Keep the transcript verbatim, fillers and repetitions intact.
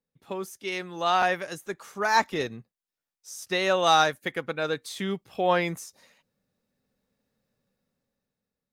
post-game live as the Kraken stay alive, pick up another two points.